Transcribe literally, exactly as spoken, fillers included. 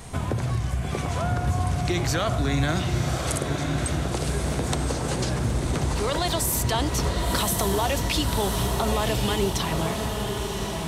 Gig's up, Lena. Your little stunt cost a lot of people a lot of money, Tyler.